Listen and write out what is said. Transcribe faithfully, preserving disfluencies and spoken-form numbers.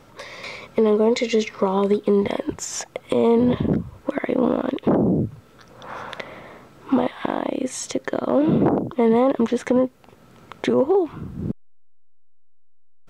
And I'm going to just draw the indents in where I want my eyes to go. And then I'm just going to do a hole.